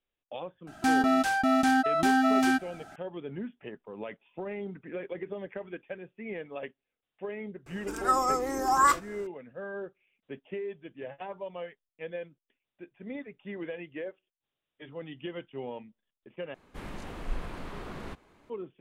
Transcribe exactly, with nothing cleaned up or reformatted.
awesome story. It looks like it's on the cover of the newspaper, like framed, like, like it's on the cover of the Tennessean, like framed beautiful pictures of you and her, the kids, if you have them. I, and then th- to me, the key with any gift is when you give it to them, it's going to